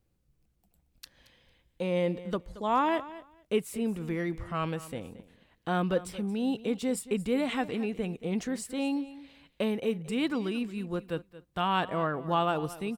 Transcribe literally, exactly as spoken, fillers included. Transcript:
And the plot, it seemed very promising. Um, but to me, it just, it didn't have anything interesting. And it did leave you with the thought, or while I was thinking